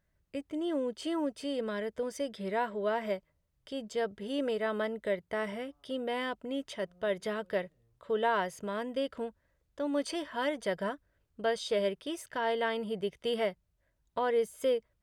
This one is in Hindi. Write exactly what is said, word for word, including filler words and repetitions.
इतनी ऊँची ऊँची इमारतों से घिरा हुआ है कि जब भी मेरा मन करता है कि मैं अपनी छत पर जाकर खुला आसमान देखूं तो मुझे हर जगह बस शहर की स्काईलाइन ही दिखती है और इससे